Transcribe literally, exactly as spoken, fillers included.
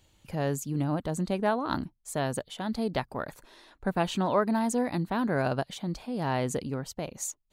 Because you know it doesn't take that long, says Shante Duckworth, professional organizer and founder of Shantai's Your Space.